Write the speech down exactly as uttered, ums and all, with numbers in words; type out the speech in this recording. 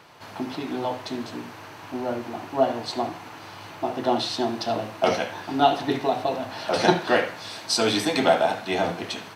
completely locked into the road like, rails, like like the guys you see on the telly. Okay. And that's the people I follow. Okay, great. So as you think about that, do you have a picture?